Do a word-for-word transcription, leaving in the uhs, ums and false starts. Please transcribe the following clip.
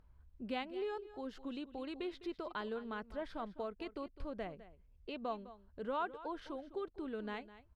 ganglion কোষগুলি পরিবেষ্টিত আলোর মাত্রা সম্পর্কে তথ্য দেয় এবং রড ও শঙ্কুর তুলনায়